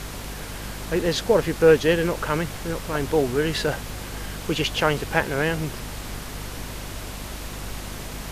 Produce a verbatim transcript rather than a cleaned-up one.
There's quite a few birds here, they're not coming, they're not playing ball really, so we just changed the pattern around.